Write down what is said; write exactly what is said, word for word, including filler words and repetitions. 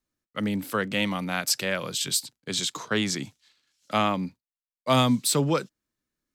I mean, for a game on that scale, it's just it's just crazy. Um, um, so what